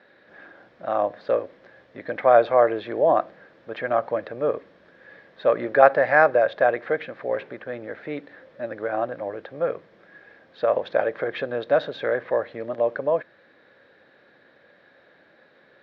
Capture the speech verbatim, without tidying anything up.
Uh, so you can try as hard as you want, but you're not going to move. So you've got to have that static friction force between your feet and the ground in order to move. So static friction is necessary for human locomotion.